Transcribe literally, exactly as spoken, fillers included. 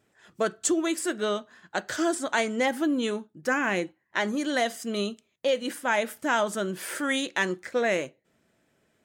But two weeks ago, a cousin I never knew died, and he left me eighty-five thousand dollars free and clear.